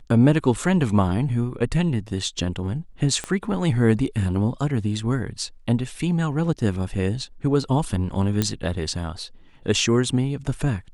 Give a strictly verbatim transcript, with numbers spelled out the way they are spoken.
A medical friend of mine who attended this gentleman has frequently heard the animal utter these words, and a female relative of his, who was often on a visit at his house, assures me of the fact.